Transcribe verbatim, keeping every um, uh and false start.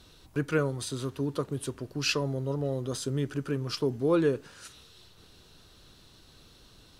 Pripremamo se za tu utakmicu, pokušavamo normalno da se mi pripremimo što bolje.